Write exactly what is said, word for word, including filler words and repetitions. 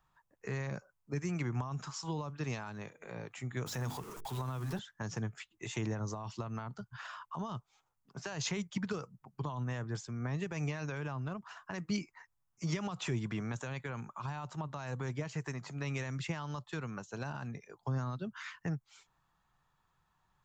e, dediğin gibi mantıksız olabilir yani. E, çünkü seni kullanabilir. Yani senin şeylerin, zaafların artık. Ama mesela şey gibi de bunu anlayabilirsin bence. Ben genelde öyle anlıyorum. Hani bir yem atıyor gibiyim. Mesela örnek veriyorum, hayatıma dair böyle gerçekten içimden gelen bir şey anlatıyorum mesela. Hani konuyu anlatıyorum. Hani